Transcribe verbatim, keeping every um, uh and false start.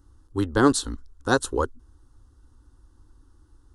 We'd bounce him, that's what.